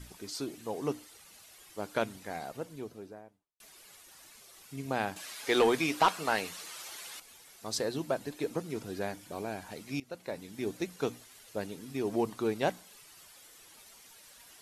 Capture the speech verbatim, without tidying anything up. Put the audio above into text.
một cái sự nỗ lực và cần cả rất nhiều thời gian. Nhưng mà cái lối đi tắt này nó sẽ giúp bạn tiết kiệm rất nhiều thời gian. Đó là hãy ghi tất cả những điều tích cực và những điều buồn cười nhất